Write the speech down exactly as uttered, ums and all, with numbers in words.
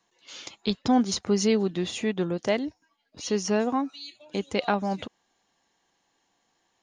Étant disposées au-dessus de l'autel, ces œuvres étaient avant tout